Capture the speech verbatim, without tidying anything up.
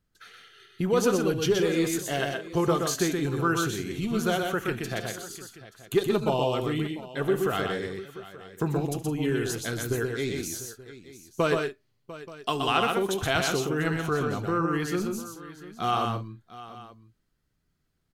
He wasn't, he wasn't a legit ace at Podunk State, State University. University. He was at frickin' Texas, getting the ball every every Friday for multiple years as their ace. But a lot of folks passed over him for a number of reasons. Um,